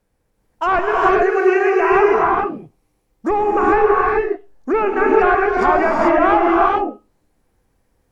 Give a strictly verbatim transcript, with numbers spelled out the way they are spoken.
อ่านหนังสือที่มันดีหรือยังรู้ไหมเรื่องนั้นกลายเป็นข่าวอย่างเดียว